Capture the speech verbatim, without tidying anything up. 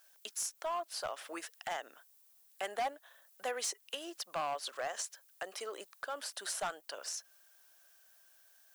It starts off with M, and then there is eight bars rest until it comes to Santos.